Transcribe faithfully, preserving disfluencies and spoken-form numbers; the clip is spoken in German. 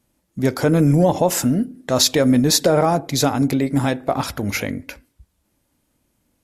Wir können nur hoffen, dass der Ministerrat dieser Angelegenheit Beachtung schenkt.